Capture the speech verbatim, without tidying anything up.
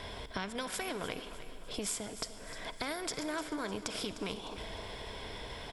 "I've no family," he said, "and enough money to keep me."